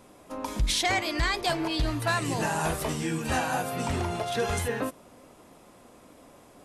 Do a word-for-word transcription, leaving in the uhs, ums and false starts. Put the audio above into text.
Sheri nanjye nkwiyumvamo. I love you, love you, Joseph.